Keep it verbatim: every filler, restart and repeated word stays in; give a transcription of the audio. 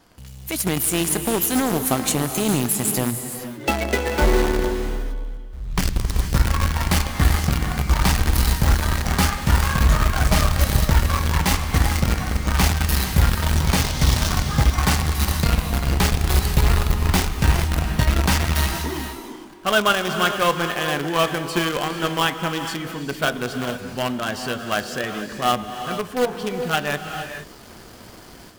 Vitamin C supports the normal function of the immune system. Hello, my name is Mike Goldman and welcome to On The Mic, coming to you from the fabulous North Bondi Surf Life Saving Club. And before Kim Kardashian...